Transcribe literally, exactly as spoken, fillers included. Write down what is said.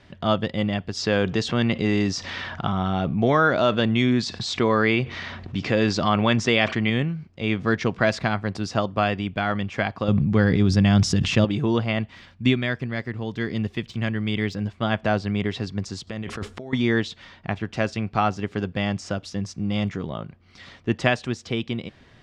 of an episode. This one is uh, more of a news story because on Wednesday afternoon, a virtual press conference was held by the Bowerman Track Club where it was announced that Shelby Houlihan, the American record holder in the fifteen hundred meters and the five thousand meters, has been suspended for four years after testing positive for the banned substance nandrolone. The test was taken